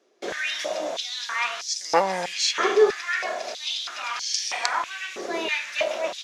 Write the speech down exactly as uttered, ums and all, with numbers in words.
I do